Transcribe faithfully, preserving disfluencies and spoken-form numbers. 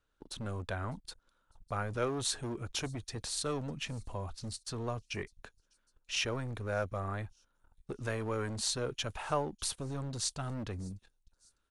no doubt, by those who attributed so much importance to logic, showing thereby that they were in search of helps for the understanding,